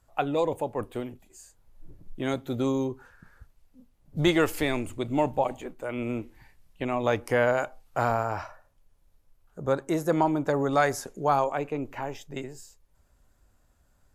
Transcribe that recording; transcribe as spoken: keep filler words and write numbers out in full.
a lot of opportunities, you know, to do bigger films with more budget and, you know, like, uh, uh, but it's the moment I realized, wow, I can cash this